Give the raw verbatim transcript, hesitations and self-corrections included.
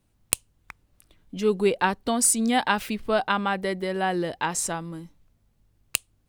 Dzogoe atɔ̃ si nye afi ƒe amadede la le asame.